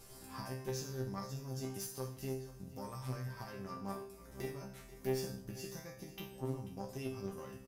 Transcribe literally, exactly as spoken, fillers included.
High প্রেশারের মাঝামাঝি স্তরকে বলা হয় হাই নর্মাল। এবার প্রেশার বেশি থাকা কিন্তু কোনো মতেই ভালো নয়।